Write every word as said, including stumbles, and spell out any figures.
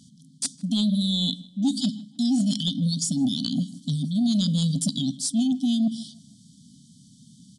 then you, you can easily outwork somebody. Um, you may not be able to outsmart them,